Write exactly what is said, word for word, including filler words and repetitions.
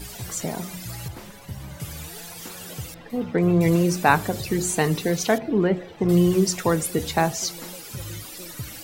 Exhale. Good. Bringing your knees back up through center. Start to lift the knees towards the chest.